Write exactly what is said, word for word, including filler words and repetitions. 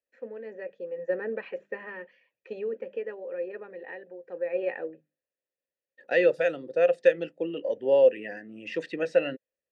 في منى زكي من زمان باحسّها كيوتة كده وقريّبة من القلب وطبيعية أوي. أيوه فعلًا بتعرف تعمل كل الأدوار، يعني شُفتِ مثلًا